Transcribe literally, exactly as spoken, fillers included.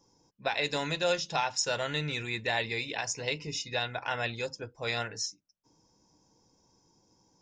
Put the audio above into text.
و ادامه داشت تا افسران نیروی دریایی اسلحه کشیدند و عملیات به پایان رسید.